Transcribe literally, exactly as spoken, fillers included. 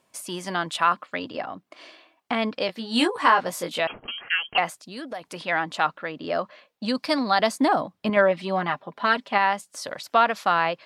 Season on Chalk Radio. And if you have a suggestion guest you'd like to hear on Chalk Radio, you can let us know in a review on Apple Podcasts or Spotify,